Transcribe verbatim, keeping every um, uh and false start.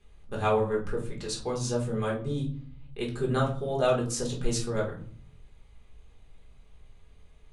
But however perfect his horse's effort might be, it could not hold out at such a pace forever.